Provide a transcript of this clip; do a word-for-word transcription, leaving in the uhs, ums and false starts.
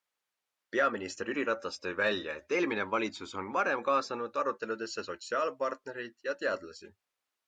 Peaminister Jüri Ratas tõi välja, et eelmine valitsus on varem kaasanud aruteludesse sotsiaalpartnereid ja teadlasi.